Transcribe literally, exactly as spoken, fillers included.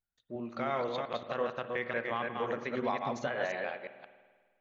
School का, और सब पत्थर वत्थर फेंक रहे थे वहां पे, बोल रहे थे कि वापस आ जाएगा।